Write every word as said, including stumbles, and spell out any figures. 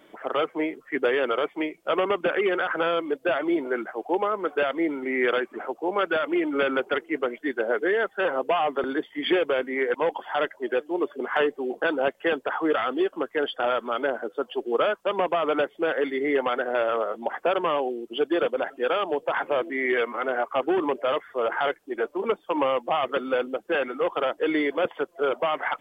الرسمي في بيان رسمي. أما مبدئيا احنا مدعمين للحكومة، مدعمين لرئيس الحكومة، داعمين للتركيبة الجديدة هذه، فيها بعض الاستجابة لموقف حركة نداء تونس من حيث أنها كان تحوير عميق ما كانش معناها ست شهورات. ثم بعض الأسماء اللي هي معناها محترمة وجديرة بالاحترام وتحظى بمعناها قبول من طرف حركة نداء تونس. ثم بعض المسائل الأخرى اللي مست بعض